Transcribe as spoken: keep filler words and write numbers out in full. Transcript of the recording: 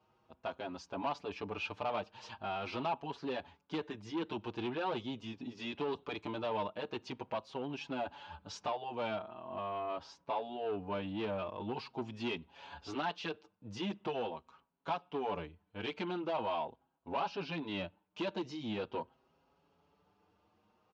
Так, эн эс тэ масло, еще бы расшифровать. Жена после кето-диеты употребляла, ей диетолог порекомендовал. Это типа подсолнечная столовая, столовая ложку в день. Значит, диетолог, который рекомендовал вашей жене кето-диету,